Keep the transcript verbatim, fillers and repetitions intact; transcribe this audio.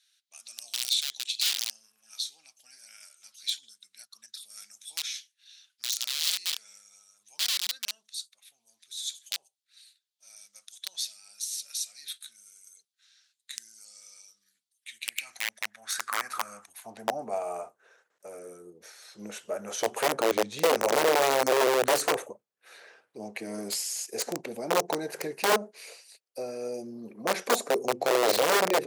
bah, dans nos relations quotidiennes, on, on a souvent l'impression de, de bien connaître euh, nos proches, nos amis, euh, voire même nous-mêmes, hein, parce que parfois on, on peut se surprendre. Euh, bah, pourtant, ça, ça, ça arrive que, que, euh, que quelqu'un qu'on qu'on pensait connaître euh, profondément bah, euh, nous, bah, nous surprenne, comme je l'ai dit, alors là, on on déçoive, quoi. Donc, euh, est-ce qu'on peut vraiment connaître quelqu'un? Euh, moi, je pense qu'on ne connaît jamais